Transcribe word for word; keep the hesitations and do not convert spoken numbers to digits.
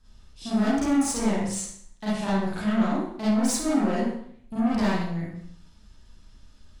He went downstairs and found the Colonel and Miss Winwood in the dining room.